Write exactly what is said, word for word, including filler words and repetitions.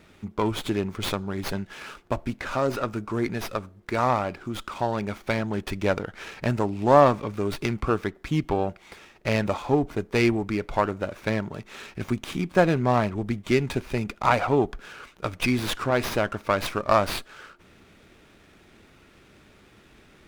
boasted in for some reason, but because of the greatness of God who's calling a family together, and the love of those imperfect people, and the hope that they will be a part of that family. If we keep that in mind, we'll begin to think, I hope, of Jesus Christ's sacrifice for us,